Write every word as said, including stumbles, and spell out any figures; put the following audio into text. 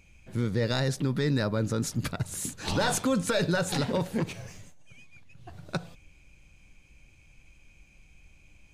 Vera heißt nur Bene, aber ansonsten passt. Lass gut sein, lass laufen.